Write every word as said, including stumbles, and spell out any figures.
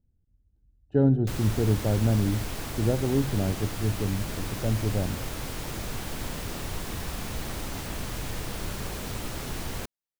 Jones was considered by many to revolutionize the position of defensive end.